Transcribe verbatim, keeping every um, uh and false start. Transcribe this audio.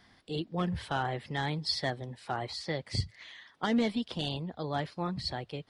eight one five, nine seven five six. I'm Evie Kane, a lifelong psychic